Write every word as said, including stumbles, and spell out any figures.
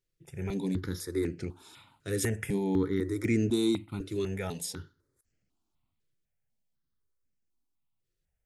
che rimangono impresse dentro. Ad esempio, eh, The Green Day, ventuno Guns.